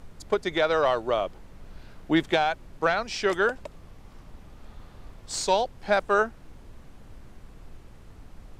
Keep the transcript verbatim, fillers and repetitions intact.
Let's put together our rub. We've got brown sugar, salt, pepper,